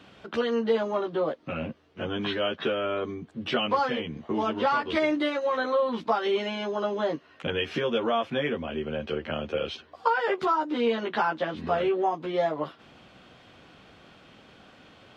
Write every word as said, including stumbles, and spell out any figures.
Clinton didn't want to do it. All right. And then you got um, John well, McCain. Who well, John McCain didn't want to lose, but he didn't want to win. And they feel that Ralph Nader might even enter the contest. Oh, he'll probably be in the contest, but right. he won't be ever.